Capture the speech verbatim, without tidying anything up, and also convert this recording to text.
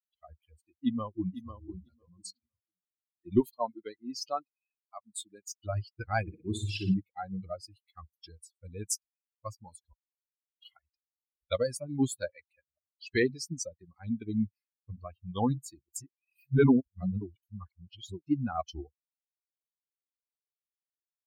Streitkräfte immer und immer und immer uns. Den Luftraum über Estland haben zuletzt gleich drei russische MiG einunddreißig Kampfjets verletzt, was Moskau treibt. Dabei ist ein Muster erkennbar. Spätestens seit dem Eindringen von gleich neunzehn Luftangriffe macht die NATO